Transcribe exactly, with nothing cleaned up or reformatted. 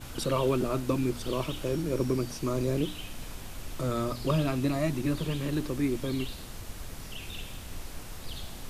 بصراحه هو اللي عاد ضمي بصراحه، فاهم؟ يا رب ما تسمعني يعني. آه واحد عندنا عادي كده فاكر ان هي اللي طبيعي، فاهم؟